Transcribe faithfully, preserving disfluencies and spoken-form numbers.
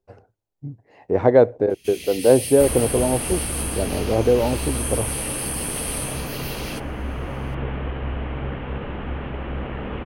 هي حاجة ت ت تندهش فيها لكن هتبقى مبسوط، يعني الواحد هيبقى مبسوط بصراحة.